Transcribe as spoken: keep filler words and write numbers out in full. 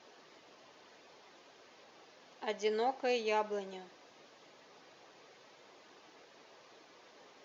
одинокая яблоня